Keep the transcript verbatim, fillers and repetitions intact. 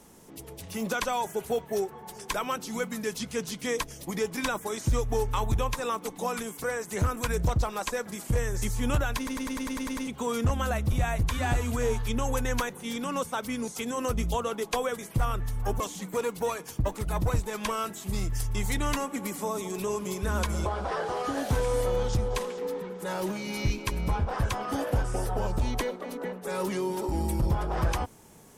King Jaja for Popo. That man you been the G K G K. We the drill for Isiobo. And we don't tell him to call him friends. The hand where they touch him na self-defense. If you know that you know man like E I E I way. You know when they mighty, you know no Sabinu, you know no the order, the power we stand. Oh plus she go the boy, okay boy is the man to me. If you don't know me before, you know me now. Now we now we